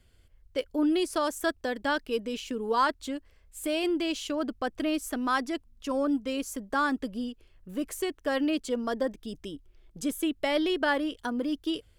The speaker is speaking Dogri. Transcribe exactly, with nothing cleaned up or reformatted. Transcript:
ते उन्नी सौ सत्तर द्हाके दे शुरुआत च सेन दे शोधपत्रें समाजिक चोन दे सिद्धांत गी विकसत करने च मदद कीती, जिस्सी पैह्‌ली बारी अमरीकी